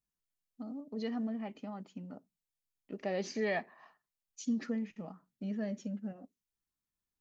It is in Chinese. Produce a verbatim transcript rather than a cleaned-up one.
嗯，我觉得他们还挺好听的，就感觉是青春是吧？已经算是青春了。